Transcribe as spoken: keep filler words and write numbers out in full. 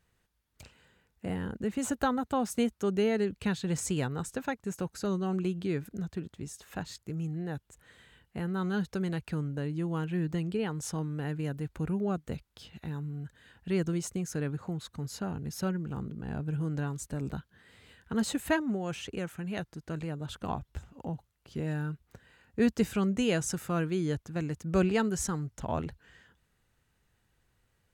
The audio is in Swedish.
Eh, det finns ett annat avsnitt och det är det, kanske det senaste faktiskt också. Och de ligger ju naturligtvis färskt i minnet. En annan av mina kunder, Johan Rudengren, som är vd på Rådek, en redovisnings- och revisionskoncern i Sörmland med över hundra anställda. Han har tjugofem års erfarenhet av ledarskap och eh, utifrån det så för vi ett väldigt böljande samtal.